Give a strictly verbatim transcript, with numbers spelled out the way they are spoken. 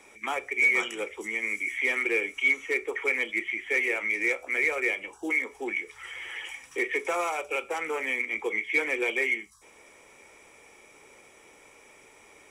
Macri, él asumió en diciembre del quince, esto fue en el dieciséis, a mediados de año, junio, julio. Eh, se estaba tratando en, en comisiones la ley